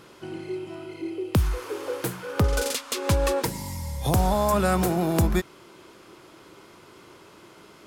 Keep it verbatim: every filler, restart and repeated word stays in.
حالمو